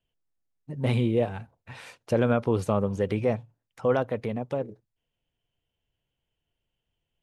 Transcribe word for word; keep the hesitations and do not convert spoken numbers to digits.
नहीं यार। चलो मैं पूछता हूँ तुमसे, ठीक है। थोड़ा कठिन है पर।